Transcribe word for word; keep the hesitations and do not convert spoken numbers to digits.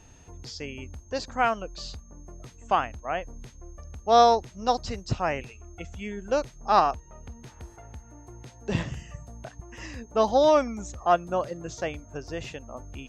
See, this crown looks fine, right? Well, not entirely. If you look up, the horns are not in the same position on each